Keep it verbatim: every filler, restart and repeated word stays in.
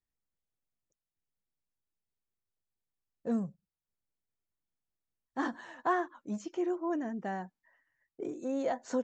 うん。あ、あ、いじける方なんだ。いいや、そ